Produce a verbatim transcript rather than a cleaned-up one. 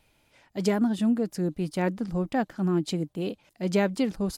Ajanak zhunga tsubi jardil hobcha khanang chigde, ajabjir hos